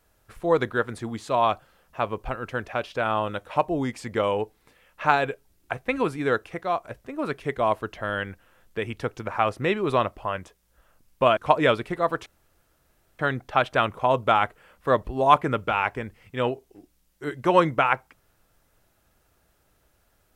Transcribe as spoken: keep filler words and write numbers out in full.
for the Griffins, who we saw have a punt return touchdown a couple weeks ago, had, I think it was either a kickoff, I think it was a kickoff return that he took to the house. Maybe it was on a punt, but yeah, it was a kickoff return touchdown called back for a block in the back. And, you know, going back